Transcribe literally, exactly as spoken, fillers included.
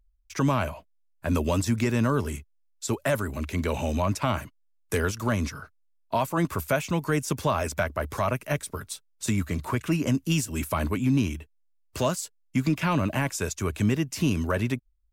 extra mile, and the ones who get in early so everyone can go home on time. There's Grainger, offering professional-grade supplies backed by product experts so you can quickly and easily find what you need. Plus, you can count on access to a committed team ready to